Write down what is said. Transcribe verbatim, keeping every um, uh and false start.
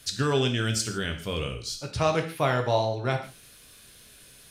Girl in your Instagram photos. Atomic fireball wrapped